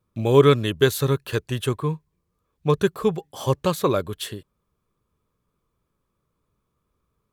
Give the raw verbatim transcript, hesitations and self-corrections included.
ମୋର ନିବେଶର କ୍ଷତି ଯୋଗୁଁ ମୋତେ ଖୁବ୍ ହତାଶ ଲାଗୁଛି।